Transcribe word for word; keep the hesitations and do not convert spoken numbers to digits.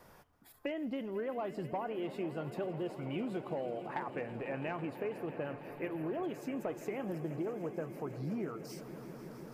Finn didn't realize his body issues until this musical happened, and now he's faced with them. It really seems like Sam has been dealing with them for years.